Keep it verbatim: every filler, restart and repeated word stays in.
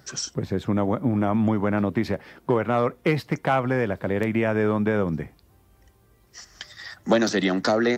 Pues es una, una muy buena noticia. Gobernador, ¿este cable de La Calera iría de dónde a dónde? Bueno, sería un cable